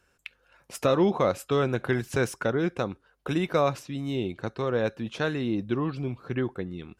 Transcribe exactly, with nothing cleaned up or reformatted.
Старуха, стоя на крыльце с корытом, кликала свиней, которые отвечали ей дружным хрюканьем.